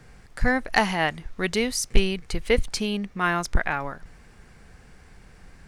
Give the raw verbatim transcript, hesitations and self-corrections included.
Curve ahead. Reduce speed to fifteen miles per hour.